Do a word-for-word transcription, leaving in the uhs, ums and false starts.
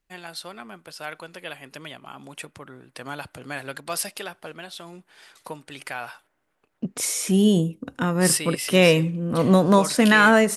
En la zona me empecé a dar cuenta que la gente me llamaba mucho por el tema de las palmeras. Lo que pasa es que las palmeras son complicadas. Sí, a ver, Sí, ¿por sí, qué? sí. No, no, no sé nada Porque de